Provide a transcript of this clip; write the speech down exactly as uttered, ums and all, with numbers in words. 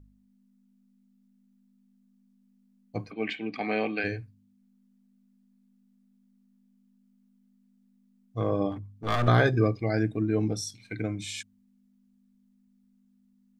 ما بتاكلش فول وطعمية ولا ايه؟ اه لا، انا عادي باكله عادي كل يوم، بس الفكرة مش